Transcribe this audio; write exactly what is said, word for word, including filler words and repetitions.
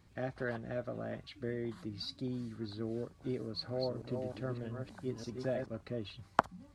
After an avalanche buried the ski resort, it was hard to determine its exact location.